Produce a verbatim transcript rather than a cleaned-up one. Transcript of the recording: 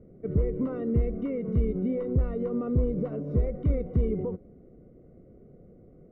Break my neck, it, D N I on my means, I check it.